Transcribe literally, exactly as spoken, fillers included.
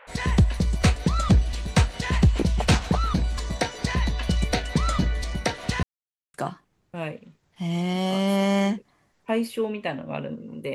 か。はい。へえ。対象みたいなのがあるんで、